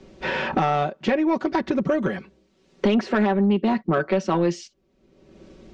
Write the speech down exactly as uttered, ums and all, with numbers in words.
Uh, Jenny, welcome back to the program. Thanks for having me back, Marcus. Always